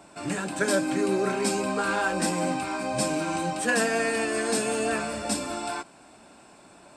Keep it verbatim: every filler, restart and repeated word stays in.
niente più rimane di te.